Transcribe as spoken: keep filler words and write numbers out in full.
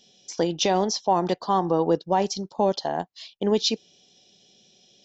Jones formed a combo with White and Porter, in which he